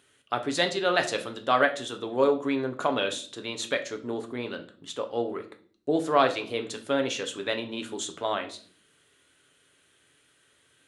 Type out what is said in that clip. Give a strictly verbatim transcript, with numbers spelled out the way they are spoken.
I presented a letter from the directors of the Royal Greenland Commerce to the Inspector of North Greenland, Mister Ulrich, authorising him to furnish us with any needful supplies.